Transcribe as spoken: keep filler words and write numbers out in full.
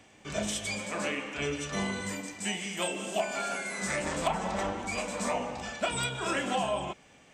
This parade is going to be a wonderful parade. The throne, and everyone.